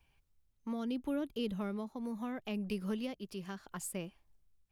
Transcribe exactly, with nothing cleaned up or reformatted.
মণিপুৰত এই ধৰ্মসমূহৰ এক দীঘলীয়া ইতিহাস আছে।